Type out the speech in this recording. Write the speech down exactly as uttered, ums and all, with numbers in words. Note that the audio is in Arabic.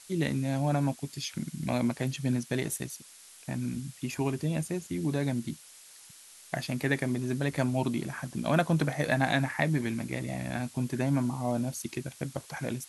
لإن هو أنا ما كنتش ما ما كانش بالنسبة لي أساسي، كان في شغل تاني أساسي وده جنبيه، عشان كده كان بالنسبة لي كان مُرضي إلى حدٍ ما، وأنا كنت باح أنا أنا حابب المجال يعني، أنا كنت دايمًا مع نفسي كده أحب أفتح الإنس